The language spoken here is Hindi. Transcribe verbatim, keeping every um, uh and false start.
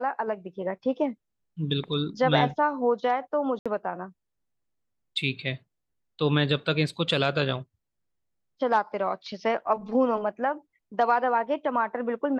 वाला अलग दिखेगा, ठीक है। बिल्कुल। जब मैं ऐसा हो जाए तो मुझे बताना। ठीक है, तो मैं जब तक इसको चलाता जाऊं। चलाते रहो अच्छे से और भूनो, मतलब दबा दबा के टमाटर बिल्कुल